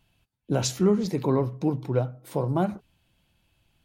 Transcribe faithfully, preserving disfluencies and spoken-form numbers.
Las flores de color púrpura formar